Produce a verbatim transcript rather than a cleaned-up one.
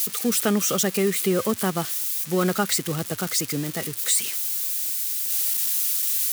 Kustannusosakeyhtiö Otava vuonna kaksituhattakaksikymmentäyksi.